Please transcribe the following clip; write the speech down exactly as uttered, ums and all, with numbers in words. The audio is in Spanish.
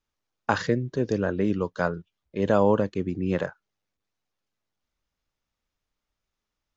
Agente de la ley local, era hora que viniera.